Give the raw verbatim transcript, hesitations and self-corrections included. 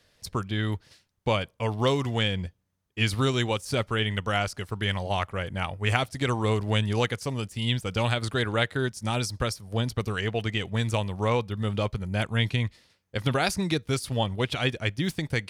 It's Purdue, but a road win is really what's separating Nebraska from being a lock right now. We have to get a road win. You look at some of the teams that don't have as great records, not as impressive wins, but they're able to get wins on the road. They're moved up in the net ranking. If Nebraska can get this one, which I, I do think they